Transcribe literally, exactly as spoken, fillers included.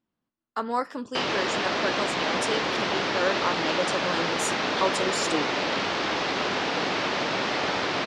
A more complete version of Quirkell's narrative can be heard on Negativland's Helter's Story.